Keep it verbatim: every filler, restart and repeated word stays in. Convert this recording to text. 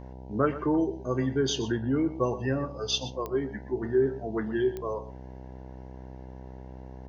Malko, arrivé sur les lieux, parvient à s'emparer du courrier envoyé par